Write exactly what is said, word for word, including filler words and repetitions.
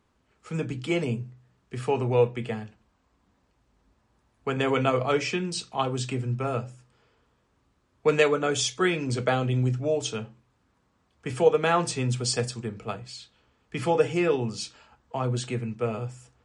from the beginning, before the world began. When there were no oceans, I was given birth. When there were no springs abounding with water, before the mountains were settled in place, before the hills, I was given birth,